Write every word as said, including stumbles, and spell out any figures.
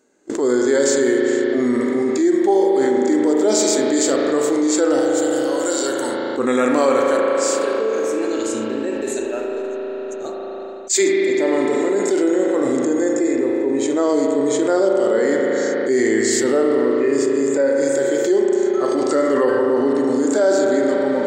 Desde hace un, un tiempo, un tiempo atrás, y se empieza a profundizar la, ahora ya con, con el armado de las carpas. ¿Están los intendentes acá? ¿No? Sí, estamos en permanente reunión con los intendentes y los comisionados y comisionadas para ir eh, cerrando lo que es esta, esta gestión, ajustando los, los últimos detalles, viendo cómo